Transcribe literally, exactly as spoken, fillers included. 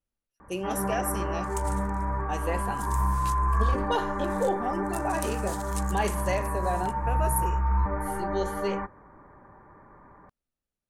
Tem umas que é assim, né? Mas essa não. Empurrando com a barriga. Mas essa eu garanto para você. Se você